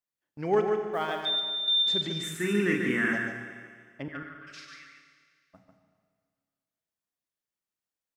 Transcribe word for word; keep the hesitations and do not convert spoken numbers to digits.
nor the Christ to be seen again, and you're